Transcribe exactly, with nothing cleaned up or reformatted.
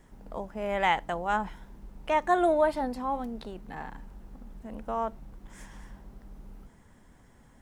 โอเคแหละแต่ว่าแกก็รู้ว่าฉันชอบอังกฤษนะฉันก็